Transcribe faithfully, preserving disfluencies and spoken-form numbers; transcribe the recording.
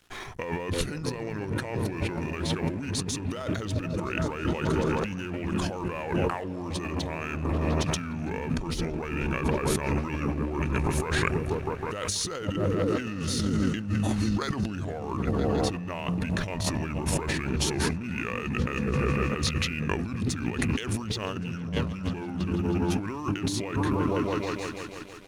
of uh, things I want to accomplish over the next couple of weeks, and so that has been great, right? Like uh, being able to carve out hours at a time to do uh, personal writing, I've, I've found really rewarding and refreshing. That said, it is incredibly hard to not be constantly refreshing social media, and, and, and as Eugene alluded to, like every time you reload Twitter, it's like, like, like, like